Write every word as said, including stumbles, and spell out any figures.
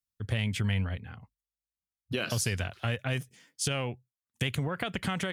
you're paying Jermaine right now. Yes. I'll say that. I, I so they can work out the contract